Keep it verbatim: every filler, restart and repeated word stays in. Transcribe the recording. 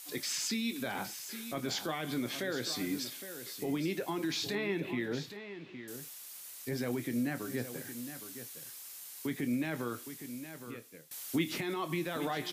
exceed that of the scribes and the Pharisees. What we need to understand here is that we could never get there. We could never, we could never get there. We cannot be that righteous.